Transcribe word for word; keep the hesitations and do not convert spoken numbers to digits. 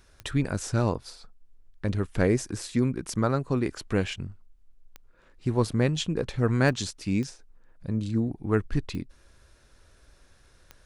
between ourselves, and her face assumed its melancholy expression. He was mentioned at Her Majesty's, and you were pitied.